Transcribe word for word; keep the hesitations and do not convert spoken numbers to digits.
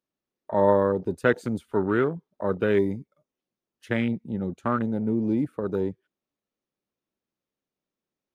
Are the Texans for real? Are they change, you know, turning a new leaf? Are they